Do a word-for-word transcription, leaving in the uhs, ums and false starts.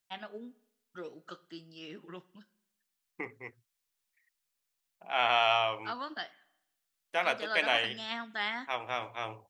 Nó uống rượu cực kỳ nhiều luôn. à, à, vấn đề chắc là cái này Nga không ta? Không không không